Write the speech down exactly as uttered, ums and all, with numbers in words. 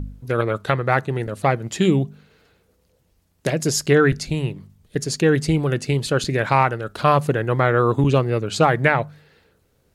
they're they're coming back. I mean, they're five and two. That's a scary team. It's a scary team when a team starts to get hot and they're confident no matter who's on the other side. Now,